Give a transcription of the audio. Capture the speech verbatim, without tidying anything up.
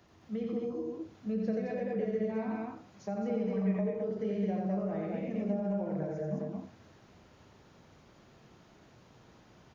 మీకు మీరు చదివేటప్పుడు ఏదైనా సందేహం అంటే డౌట్ వస్తే ఏం చేస్తారో రాయండి. నేను ఉదాహరణ ఒకటి రాశాను.